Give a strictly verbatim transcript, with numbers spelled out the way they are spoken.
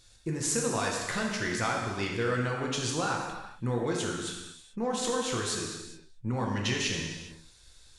In the civilized countries, I believe there are no witches left, nor wizards, nor sorceresses, nor magicians.